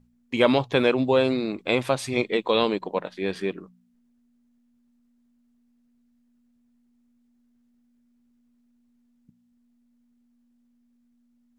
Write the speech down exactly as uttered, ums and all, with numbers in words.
digamos, tener un buen énfasis económico, por así decirlo.